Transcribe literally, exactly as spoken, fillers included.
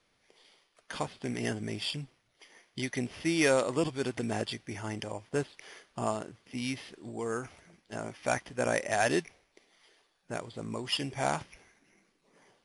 custom animation. You can see uh, a little bit of the magic behind all of this. Uh, these were a fact that I added. That was a motion path.